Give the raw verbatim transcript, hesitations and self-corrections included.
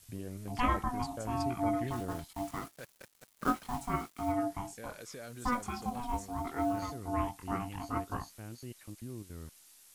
being inside this fantasy computer. Yeah, see, I'm just having so much fun with this. Right, being inside this fancy computer.